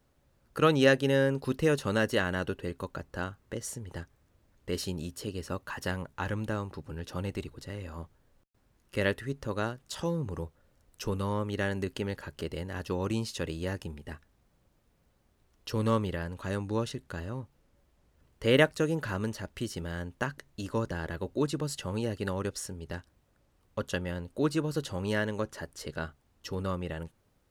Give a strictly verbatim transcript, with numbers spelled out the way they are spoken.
그런 이야기는 구태여 전하지 않아도 될 것 같아 뺐습니다. 대신 이 책에서 가장 아름다운 부분을 전해드리고자 해요. 게랄트 휘터가 처음으로 존엄이라는 느낌을 갖게 된 아주 어린 시절의 이야기입니다. 존엄이란 과연 무엇일까요? 대략적인 감은 잡히지만 딱 이거다라고 꼬집어서 정의하기는 어렵습니다. 어쩌면 꼬집어서 정의하는 것 자체가 존엄이라는